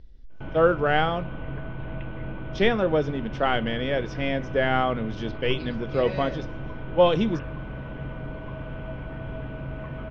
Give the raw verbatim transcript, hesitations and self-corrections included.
Third round, Chandler wasn't even trying, man. He had his hands down and was just baiting him to throw punches. Well, he was